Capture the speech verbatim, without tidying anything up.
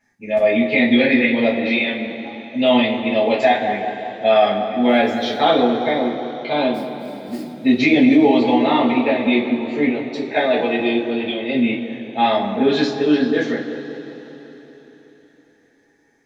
You know, like you can't do anything without the G M knowing, you know, what's happening. Um, whereas in Chicago, it was kind of, kind of, the G M knew what was going on, but he kind of gave people freedom to kind of like what they did, what they do in Indy. Um, but it was just, it was just different.